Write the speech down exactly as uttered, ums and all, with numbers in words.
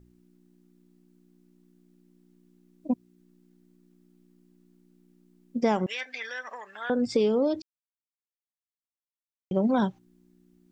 Giảng viên thì lương ổn hơn xíu. Đúng rồi.